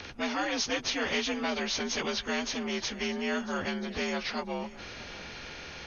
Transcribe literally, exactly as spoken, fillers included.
My heart is knit to your aging mother, since it was granted me to be near her in the day of trouble.